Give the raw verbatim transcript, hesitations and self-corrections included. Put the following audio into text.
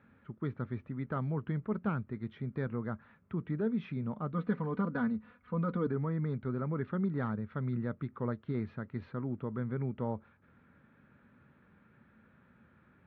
su questa festività molto importante che ci interroga tutti da vicino a Don Stefano Tardani, fondatore del Movimento dell'Amore Familiare, Famiglia Piccola Chiesa, che saluto, benvenuto.